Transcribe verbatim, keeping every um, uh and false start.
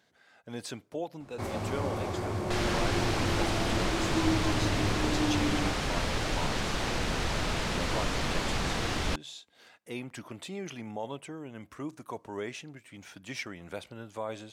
And it's important that the internal and external aim to continuously monitor and improve the cooperation between fiduciary investment advisors